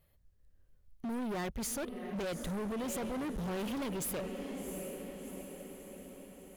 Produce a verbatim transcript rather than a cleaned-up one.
মোৰ ইয়াৰ পিছত বেট ধৰিবলৈ যাবলৈ ভয়হে লাগিছে।